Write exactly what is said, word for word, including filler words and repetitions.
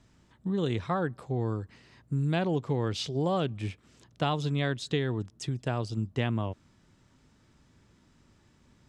really hardcore, metalcore, sludge, Thousand Yard Stare with two thousand demo.